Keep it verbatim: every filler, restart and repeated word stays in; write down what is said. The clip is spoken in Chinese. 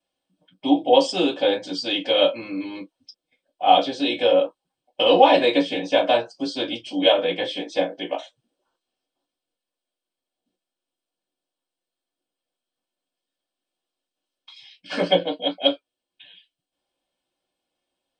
读博士可能只是一个嗯啊、呃，就是一个额外的一个选项，但不是你主要的一个选项，对吧？